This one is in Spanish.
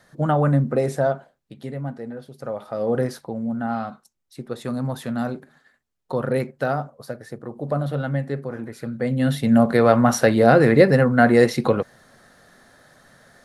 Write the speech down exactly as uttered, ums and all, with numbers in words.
Una buena empresa que quiere mantener a sus trabajadores con una situación emocional correcta, o sea, que se preocupa no solamente por el desempeño, sino que va más allá, debería tener un área de psicología.